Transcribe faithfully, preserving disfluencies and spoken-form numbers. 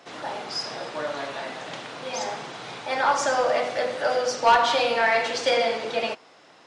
claims. Borderline diabetic. Yeah. And also, if, if those watching are interested in getting